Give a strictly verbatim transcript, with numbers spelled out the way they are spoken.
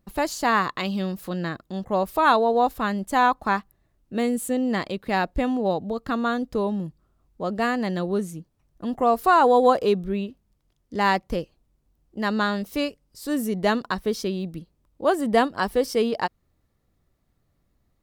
fɛhyɛ a ahemfo na nkurɔfo a wɔwɔ Fanta Akwa Mansin na Ekuapem wɔ Bokamantɔ mu wɔ Ghana na wozi. Nkurɔfo a wɔwɔ Ebri, Late na Mamfe so zi dɛm afɛhyɛ yi bi. Wozi dɛm afɛhyɛ yi